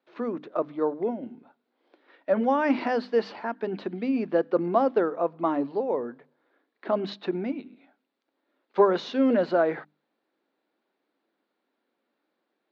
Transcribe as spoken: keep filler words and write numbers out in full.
fruit of your womb? And why has this happened to me, that the mother of my Lord comes to me? For as soon as I